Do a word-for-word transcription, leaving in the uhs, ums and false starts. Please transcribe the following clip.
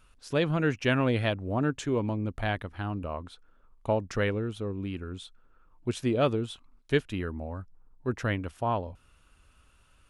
Slave hunters generally had one or two among the pack of hound dogs, called trailers or leaders, which the others, fifty or more, were trained to follow.